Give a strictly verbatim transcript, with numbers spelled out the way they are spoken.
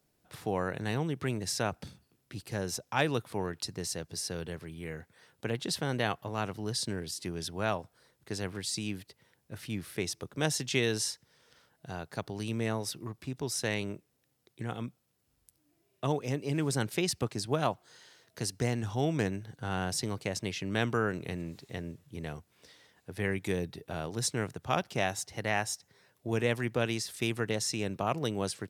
for, and I only bring this up because I look forward to this episode every year, but I just found out a lot of listeners do as well, because I've received a few Facebook messages, a couple emails, where people saying, you know, I'm, oh, and, and it was on Facebook as well, because Ben Homan, uh, Singlecast Nation member and, and, and you know, a very good uh, listener of the podcast, had asked what everybody's favorite S C N bottling was for